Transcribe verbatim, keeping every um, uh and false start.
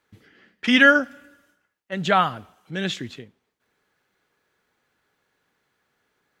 Peter and John, ministry team.